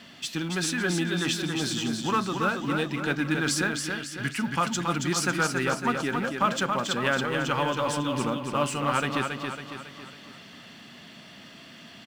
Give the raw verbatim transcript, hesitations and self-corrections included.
ve millileştirilmesi için burada da yine dikkat edilirse bütün parçaları bir seferde yapmak yerine parça parça, yani önce havada asılı duran, daha sonra hareket